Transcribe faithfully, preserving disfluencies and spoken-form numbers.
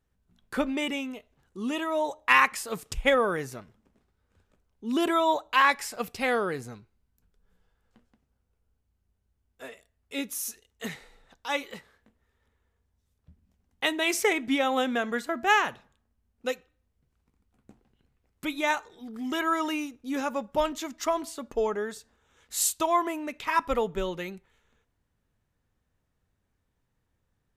committing literal acts of terrorism. Literal acts of terrorism. It's... I... And they say B L M members are bad. Like... But yeah, literally, you have a bunch of Trump supporters storming the Capitol building